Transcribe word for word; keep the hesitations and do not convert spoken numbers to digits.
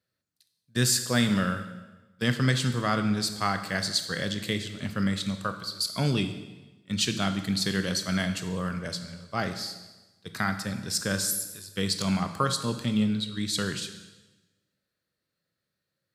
Disclaimer. The information provided in this podcast is for educational and informational purposes only and should not be considered as financial or investment advice. The content discussed is based on my personal opinions, research,